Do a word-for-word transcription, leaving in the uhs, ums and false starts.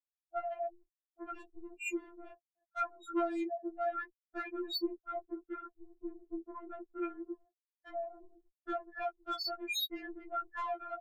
Understanding of how